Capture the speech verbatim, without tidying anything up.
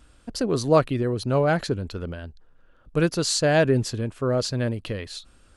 Perhaps it was lucky there was no accident to the men, but it's a sad incident for us in any case.